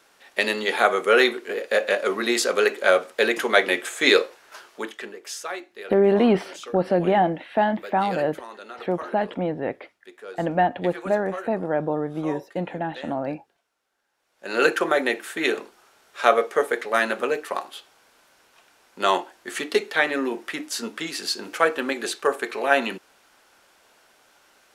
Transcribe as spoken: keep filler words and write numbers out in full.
And then you have a very a, a release of, ele of electromagnetic field, which can excite the electron. The release was again fan-founded through Pledge Music and met with very favorable reviews internationally. An electromagnetic field have a perfect line of electrons. Now, if you take tiny little bits and pieces and try to make this perfect line,